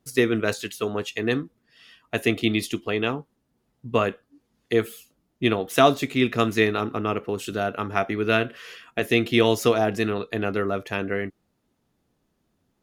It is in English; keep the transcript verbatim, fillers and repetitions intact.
they've invested so much in him. I think he needs to play now. But if, you know, Saad Shakil comes in, I'm, I'm not opposed to that. I'm happy with that. I think he also adds in a, another left-hander.